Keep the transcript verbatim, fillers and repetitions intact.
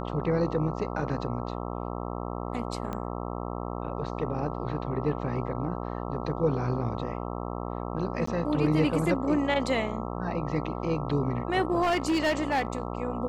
छोटे वाले चम्मच से आधा चम्मच। अच्छा। उसके बाद उसे थोड़ी देर फ्राई करना जब तक वो लाल ना हो जाए, मतलब ऐसा पूरी थोड़ी देर का तरीके से मतलब भून एक ना जाए। हाँ एग्जैक्टली एक दो मिनट मैं तक बस। बहुत जीरा जला चुकी हूँ